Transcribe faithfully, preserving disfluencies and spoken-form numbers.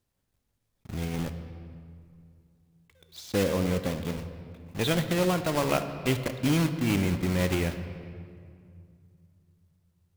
niin se on jotenkin, ja se on ehkä jollain tavalla ehkä intiimimpi media